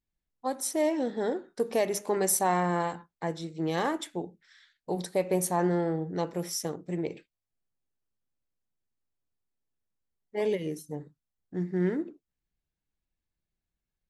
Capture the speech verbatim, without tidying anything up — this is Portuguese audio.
Pode ser, aham. Tu queres começar a adivinhar, tipo, ou tu quer pensar no, na profissão primeiro? Beleza. Uhum.